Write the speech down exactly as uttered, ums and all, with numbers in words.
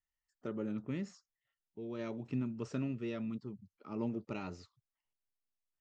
trabalhando com isso? Ou é algo que não- você não vê a muito a longo prazo?